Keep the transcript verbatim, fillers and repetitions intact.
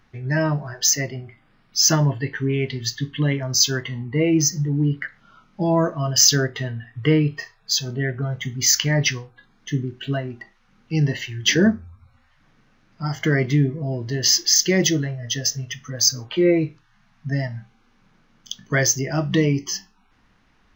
Now I'm setting some of the creatives to play on certain days in the week or on a certain date, so they're going to be scheduled to be played in the future. After I do all this scheduling, I just need to press OK, then press the update,